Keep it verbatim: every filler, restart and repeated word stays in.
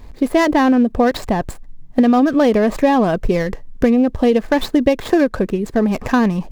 She sat down on the porch steps, and a moment later Estrella appeared, bringing a plate of freshly baked sugar cookies from Aunt Connie.